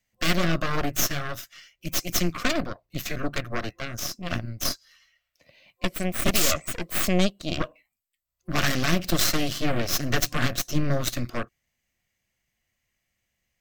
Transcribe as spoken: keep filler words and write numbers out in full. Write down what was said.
data about itself. It's it's incredible if you look at what it does. Yeah. And it's insidious. It's, it's sneaky. What, what I like to say here is, and that's perhaps the most important,